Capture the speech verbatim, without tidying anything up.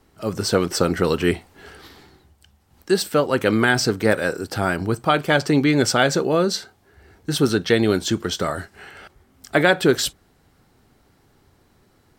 of the Seventh Son trilogy. This felt like a massive get at the time. With podcasting being the size it was, this was a genuine superstar. I got to exp-